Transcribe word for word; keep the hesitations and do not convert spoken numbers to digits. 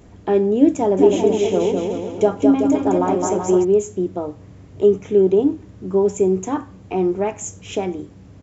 a new television show documented the lives of various people, including Goh Sin Tub and Rex Shelley.